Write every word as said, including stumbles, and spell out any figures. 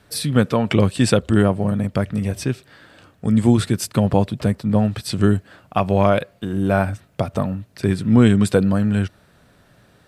Si, mettons, que le hockey, ça peut avoir un impact négatif, au niveau où ce que tu te compares tout le temps avec tout le monde, puis tu veux avoir la patente. T'sais, moi, moi, c'était de même. Là.